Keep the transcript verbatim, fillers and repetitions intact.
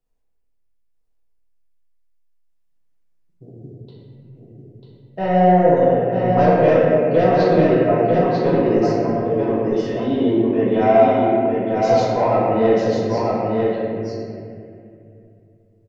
É, mas eu quero, quero experimentar, quero experimentar esse modelo desse aí, pegar essas ferramentas,